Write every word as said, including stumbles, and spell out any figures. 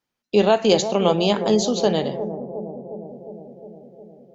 Irrati-astronomia hain zuzen ere.